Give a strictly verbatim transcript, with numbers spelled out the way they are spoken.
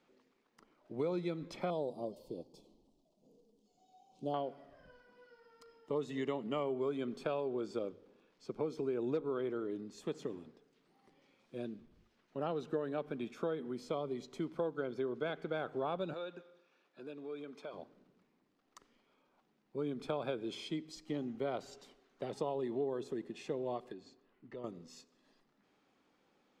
William Tell outfit. Now, those of you who don't know, William Tell was a, supposedly a liberator in Switzerland. And when I was growing up in Detroit, we saw these two programs. They were back-to-back, Robin Hood and then William Tell. William Tell had this sheepskin vest. That's all he wore so he could show off his guns.